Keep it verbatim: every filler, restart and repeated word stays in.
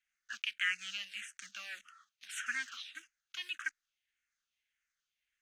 かけてあげるんですけど、それが本当にか